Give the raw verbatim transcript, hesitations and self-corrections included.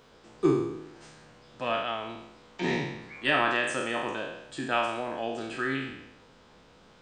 But um, yeah, my dad set me up with that two thousand one Oldsmobile Intrigue.